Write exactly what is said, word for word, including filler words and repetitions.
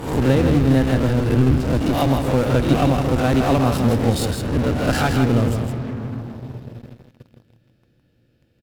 problemen die we net hebben genoemd, uh, die, allemaal voor, uh, die, allemaal, wij die allemaal gaan oplossen. Dat, dat ga ik niet beloven.